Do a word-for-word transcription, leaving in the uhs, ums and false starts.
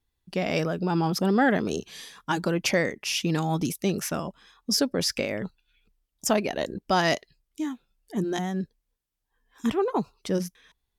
gay, like my mom's gonna murder me. I go to church, you know, all these things. So I was super scared. So I get it. But yeah. And then I don't know, just